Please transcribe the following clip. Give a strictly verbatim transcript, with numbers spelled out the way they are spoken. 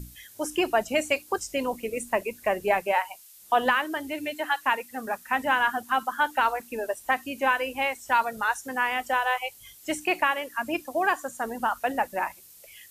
उसकी वजह से कुछ दिनों के लिए स्थगित कर दिया गया है और लाल मंदिर में जहां कार्यक्रम रखा जा रहा था वहां कावड़ की व्यवस्था की जा रही है। श्रावण मास मनाया जा रहा है जिसके कारण अभी थोड़ा सा समय वहां पर लग रहा है।